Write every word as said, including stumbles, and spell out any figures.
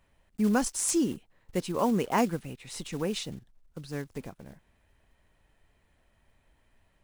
"You must see that you only aggravate your situation," observed the governor.